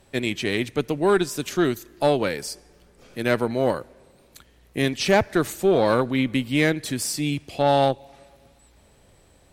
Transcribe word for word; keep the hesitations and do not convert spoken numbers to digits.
in each age, but the word is the truth always and evermore. In chapter four, we began to see Paul